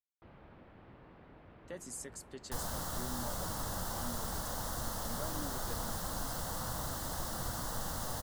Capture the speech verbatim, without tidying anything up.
thirty-six pitches of doing more than one no hitter.